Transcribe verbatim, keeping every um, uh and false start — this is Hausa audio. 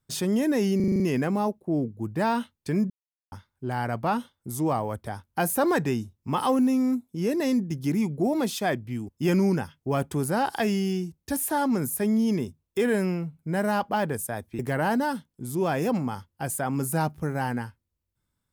Hasashen yanayi ne na mako guda tun daga Laraba zuwa wata. A sama dai ma'aunin yanayin digiri goma sha biyu ya nuna, wato za a yi ta samun sanyi ne irin na raɓa da safe. Daga rana zuwa yamma a samu zafin rana.